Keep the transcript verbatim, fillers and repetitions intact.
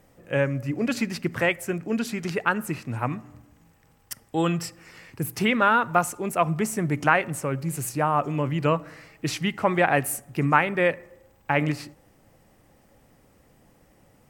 ähm, die unterschiedlich geprägt sind, unterschiedliche Ansichten haben. Und das Thema, was uns auch ein bisschen begleiten soll dieses Jahr immer wieder, ist, wie kommen wir als Gemeinde eigentlich